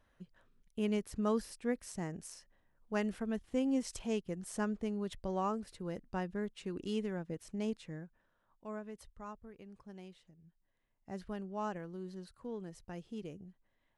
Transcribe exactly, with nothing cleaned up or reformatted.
in its most strict sense, when from a thing is taken something which belongs to it by virtue either of its nature or of its proper inclination, as when water loses coolness by heating,